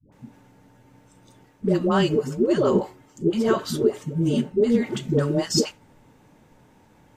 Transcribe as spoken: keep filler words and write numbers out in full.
Combined with willow, it helps with the embittered domestic